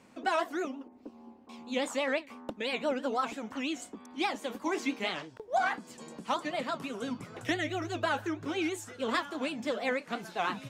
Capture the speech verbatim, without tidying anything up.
Bathroom. Yes, Eric? May I go to the washroom, please? Yes, of course you can. What? How can I help you, Luke? Can I go to the bathroom, please? You'll have to wait until Eric comes back.